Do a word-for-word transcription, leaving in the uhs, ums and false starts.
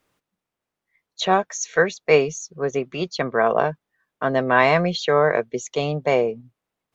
Chalk's first base was a beach umbrella on the Miami shore of Biscayne Bay.